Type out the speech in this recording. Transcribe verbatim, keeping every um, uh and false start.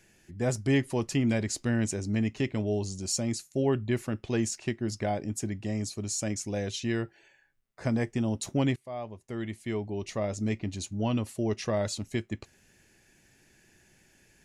That's big for a team that experienced as many kicking woes as the Saints. Four different place kickers got into the games for the Saints last year, connecting on twenty-five of thirty field goal tries, making just one of four tries from fifty.